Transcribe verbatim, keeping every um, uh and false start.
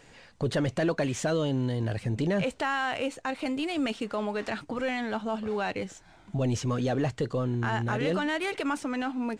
Escúchame, ¿está localizado en, en Argentina? Está, es Argentina y México, como que transcurren en los dos lugares. Buenísimo. ¿Y hablaste con A, Ariel? Hablé con Ariel, que más o menos me